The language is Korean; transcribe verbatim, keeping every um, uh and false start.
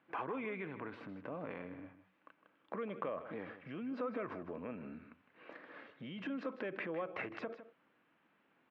바로 이 얘기를 해버렸습니다. 예. 그러니까 예. 윤석열 후보는 이준석 대표와 대척